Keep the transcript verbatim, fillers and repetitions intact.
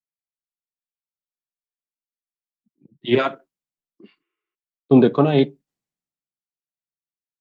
यार तुम देखो ना एक